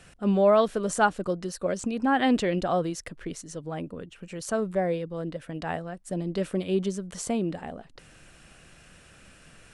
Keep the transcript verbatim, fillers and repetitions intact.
A moral philosophical discourse need not enter into all these caprices of language, which are so variable in different dialects and in different ages of the same dialect.